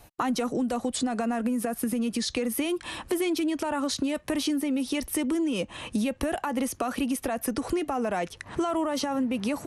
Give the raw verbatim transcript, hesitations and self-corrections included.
Анчах унда худшнаган организациясене тишкерзень, візен женетларағышне піржінземех ертсе быны, епір адрес пах регистрация тухны балырать. Ларура жавын беге